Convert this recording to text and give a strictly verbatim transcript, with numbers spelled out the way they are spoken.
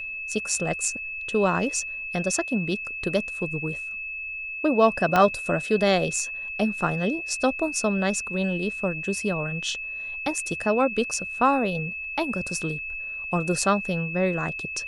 six legs, two eyes, and a sucking beak to get food with. We walk about for a few days, and finally stop on some nice green leaf or juicy orange, and stick our beaks far in, and go to sleep, or do something very like it.